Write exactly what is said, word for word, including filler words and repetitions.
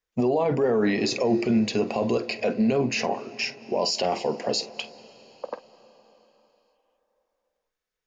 The library is open to the public at no charge while staff are present.